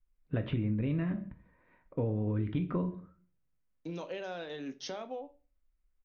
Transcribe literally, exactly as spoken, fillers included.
¿La Chilindrina o el Kiko? No, era el Chavo,